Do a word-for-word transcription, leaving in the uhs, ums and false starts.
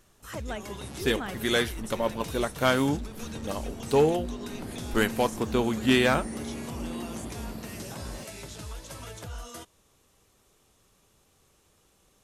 C'est un privilège pour nous capables de rentrer la caillou dans l'auto, peu importe côté où il y a.